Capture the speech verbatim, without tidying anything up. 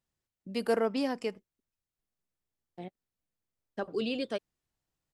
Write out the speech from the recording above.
بيجربيها كده. طب قولي لي طيب،